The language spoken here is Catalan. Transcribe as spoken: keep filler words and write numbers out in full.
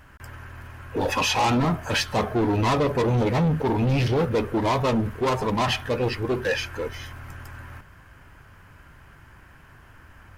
La façana està coronada per una gran cornisa decorada amb quatre màscares grotesques.